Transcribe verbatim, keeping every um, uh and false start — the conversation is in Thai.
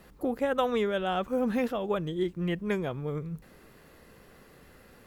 กูแค่ต้องมีเวลาเพิ่มให้เขากว่านี้อีกนิดนึงอ่ะมึง